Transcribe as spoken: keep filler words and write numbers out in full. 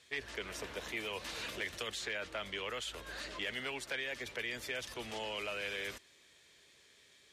Que nuestro tejido lector sea tan vigoroso. Y a mí me gustaría que experiencias como la de